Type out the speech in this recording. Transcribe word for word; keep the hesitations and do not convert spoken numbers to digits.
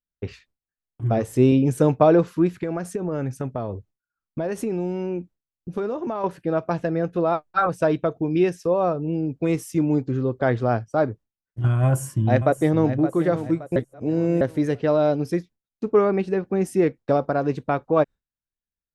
Hum. Passei em São Paulo, eu fui e fiquei uma semana em São Paulo. Mas assim, não, não foi normal. Fiquei no apartamento lá, eu saí para comer só, não conheci muitos locais lá, sabe? Ah, sim. Aí para Pernambuco eu já fui com um, já fiz aquela, não sei se tu provavelmente deve conhecer, aquela parada de pacote.